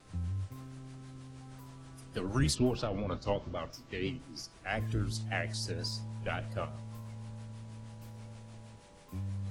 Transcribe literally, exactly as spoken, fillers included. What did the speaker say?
The resource I want to talk about today is actors access dot com.